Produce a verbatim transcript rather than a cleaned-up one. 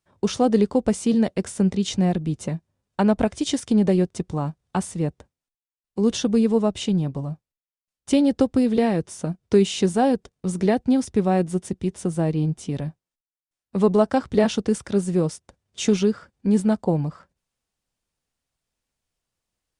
ушла далеко по сильно эксцентричной орбите. Она практически не дает тепла, а свет. Лучше бы его вообще не было. Тени то появляются, то исчезают, взгляд не успевает зацепиться за ориентиры. В облаках пляшут искры звезд, чужих, незнакомых.